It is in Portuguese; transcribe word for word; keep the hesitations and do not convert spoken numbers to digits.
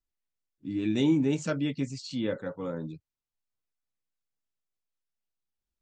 E ele nem, nem sabia que existia a Cracolândia.